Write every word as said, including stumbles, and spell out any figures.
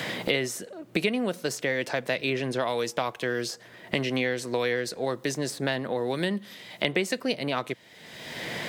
is beginning with the stereotype that Asians are always doctors, engineers, lawyers, or businessmen or women, and basically any occupation.